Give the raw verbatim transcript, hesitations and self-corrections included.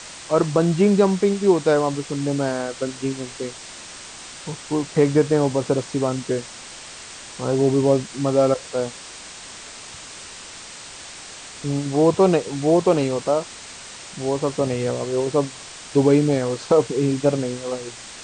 और bungee jumping भी होता है वहां पे, सुनने में आया है बंजिंग जंपिंग। उसको फेंक देते हैं ऊपर से रस्सी बांध के। भाई वो भी बहुत मजा लगता है। हम्म, वो तो नहीं, वो तो नहीं होता। वो सब तो नहीं है भाई, वो सब दुबई में है वो सब, इधर नहीं है भाई।